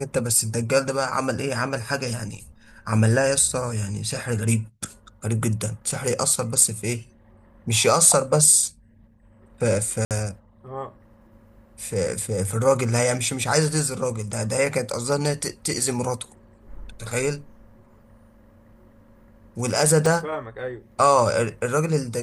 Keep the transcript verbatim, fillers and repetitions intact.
انت بس الدجال ده بقى عمل ايه؟ عمل حاجة يعني، عمل لها يا اسطى يعني سحر غريب، غريب جدا. سحر يأثر بس في ايه؟ مش يأثر بس في في اه. في في, في الراجل ده، هي مش مش عايزة تأذي الراجل ده، ده هي كانت قصدها انها ت- تأذي مراته. تخيل. والأذى ده، فاهمك، ايوه. اه ال- الراجل